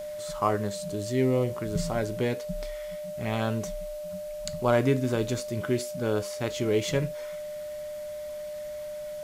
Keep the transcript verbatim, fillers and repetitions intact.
hardness to zero, increase the size a bit, and what I did is I just increased the saturation